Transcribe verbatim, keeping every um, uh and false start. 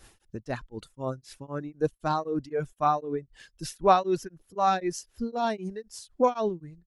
The dappled fawns fawning, the fallow deer following, the swallows and flies flying and swallowing.